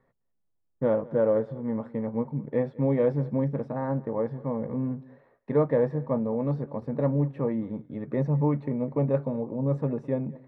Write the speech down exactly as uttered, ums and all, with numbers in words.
Claro, claro, eso me imagino, es muy, com- es muy, a veces muy estresante, o a veces como un, creo que a veces cuando uno se concentra mucho y, y piensas mucho y no encuentras como una solución